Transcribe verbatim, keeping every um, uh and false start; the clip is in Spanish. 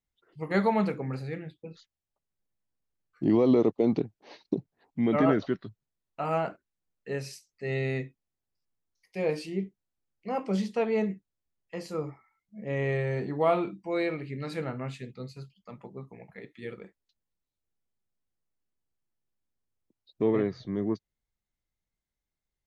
Porque como entre conversaciones, pues. Igual de repente. Me mantiene Ah, despierto. ah, este, ¿qué te iba a decir? No, pues sí está bien. Eso. Eh, igual puedo ir al gimnasio en la noche, entonces pues tampoco es como que ahí pierde. Sobres, me gusta.